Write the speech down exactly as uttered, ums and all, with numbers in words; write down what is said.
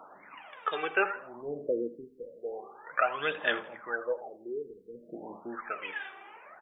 Commuters remain positive that the government and operator are doing their best to improve service.